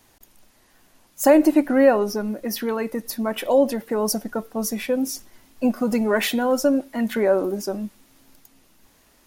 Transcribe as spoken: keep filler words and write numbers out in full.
Scientific realism is related to much older philosophical positions, including rationalism and realism.